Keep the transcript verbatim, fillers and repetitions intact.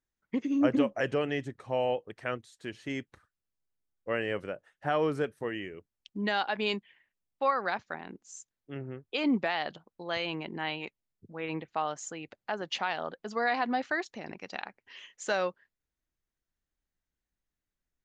I don't I don't need to call the Countess to sheep or any of that. How is it for you? No, I mean, for reference, mm-hmm. in bed, laying at night, waiting to fall asleep as a child is where I had my first panic attack. So